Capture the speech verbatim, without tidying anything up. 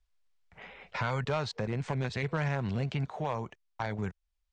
How does that infamous Abraham Lincoln quote, "I would